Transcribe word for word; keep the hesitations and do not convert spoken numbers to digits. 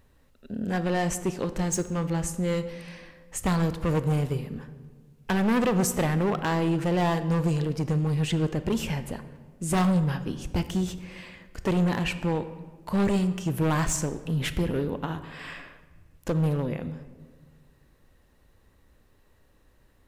Na veľa z tých otázok mám vlastne stále odpoveď neviem. Ale na druhú stranu aj veľa nových ľudí do môjho života prichádza. Zaujímavých, takých, ktorí ma až po korienky vlasov inšpirujú a to milujem.